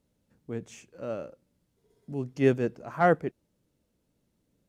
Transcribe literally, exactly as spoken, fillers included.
which uh, will give it a higher pitch.